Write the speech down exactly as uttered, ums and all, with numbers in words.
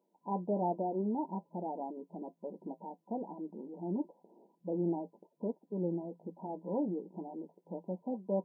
አደራዳሪና አፈራራሚ ከነበሩት መካከል አንዱ የሆኑት በዩናይትድ ስቴትስ ኢሊኖይ ቺካጎ የኢኮኖሚክስ ፕሮፌሰር